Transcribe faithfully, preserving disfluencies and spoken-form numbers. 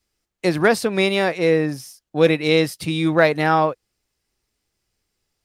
is WrestleMania is what it is to you right now.